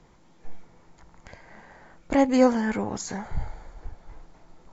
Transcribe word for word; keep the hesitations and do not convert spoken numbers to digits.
про белые розы